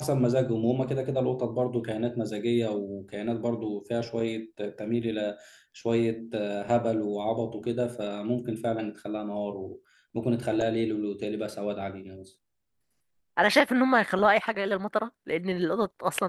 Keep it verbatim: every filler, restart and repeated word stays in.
حسب مزاجهم. وهم كده كده القطط برضو كائنات مزاجية، وكائنات برضو فيها شوية تميل إلى شوية آه، هبل وعبط وكده، فممكن فعلا نتخليها نهار، وممكن نتخليها ليل وتقلبها سواد علينا بس. انا شايف ان هم هيخلوها اي حاجه الا المطره، لان القطط اصلا